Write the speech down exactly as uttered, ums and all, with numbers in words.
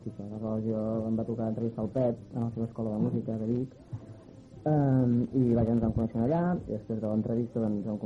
Sí, aleshores jo em va tocar entrevistar el Pep a la seva escola de música de Vic, um, i vaig entrar en connexió allà, i després de l'entrevista doncs, vam